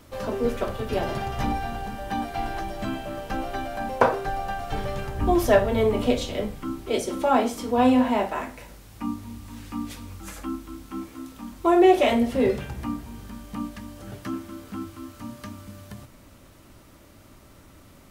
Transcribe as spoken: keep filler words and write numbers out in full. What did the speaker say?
A couple of drops of yellow. Also, when in the kitchen, it's advised to wear your hair back. Or it may get in the food.